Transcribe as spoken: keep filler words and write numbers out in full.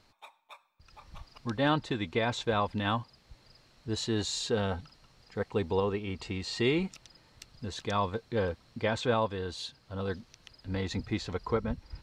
We're down to the gas valve now. This is uh, directly below the E T C. This gal uh, gas valve is another amazing piece of equipment.